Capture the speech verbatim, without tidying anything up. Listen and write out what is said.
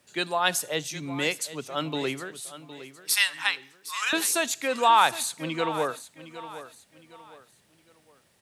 good lives as you mix with unbelievers? Saying, hey, live such good lives when you go to work. When you go to work.